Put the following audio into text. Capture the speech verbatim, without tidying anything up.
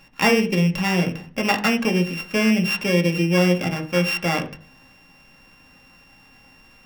I was being carried, but my uncle was as firm and straight as he was at our first start.